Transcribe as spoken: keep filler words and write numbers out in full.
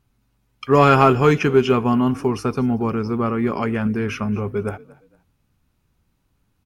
راه‌حل‌هایی که به جوانان فرصت مبارزه برای آینده‌شان را بدهد